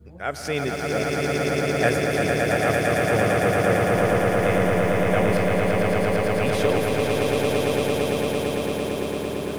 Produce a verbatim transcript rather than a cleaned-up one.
I've seen it as a kid. That was a T V show.